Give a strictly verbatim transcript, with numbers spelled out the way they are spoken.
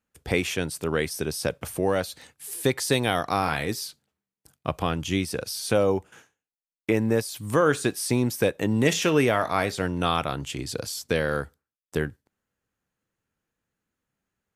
patience the race that is set before us, fixing our eyes upon Jesus. So in this verse, it seems that initially our eyes are not on Jesus. They're they're